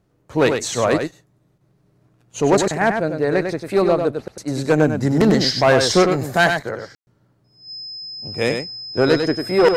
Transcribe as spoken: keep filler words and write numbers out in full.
plates, right? So what's going to happen, the electric field of the plate is going to diminish by a certain factor. Okay? The electric field